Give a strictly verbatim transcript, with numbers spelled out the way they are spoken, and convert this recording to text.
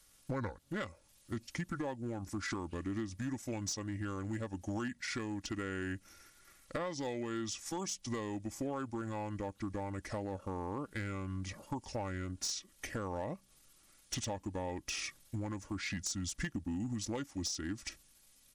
Why not? Yeah. It, keep your dog warm for sure, but it is beautiful and sunny here, and we have a great show today. As always, first though, before I bring on Doctor Donna Kelleher and her client, Kara, to talk about one of her Shih Tzus, Peekaboo, whose life was saved